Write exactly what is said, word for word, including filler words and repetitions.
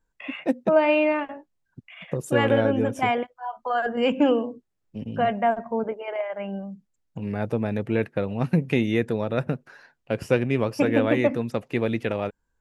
वही ना। सबसे मैं तो बढ़िया तुमसे आदिवासी। पहले वहां पहुंच गई हूँ, हम्म, गड्ढा खोद के रह रही हूँ। मैं तो मैनिपुलेट करूंगा कि ये तुम्हारा रक्षक नहीं भक्षक है भाई, ये तुम सबकी बलि चढ़वा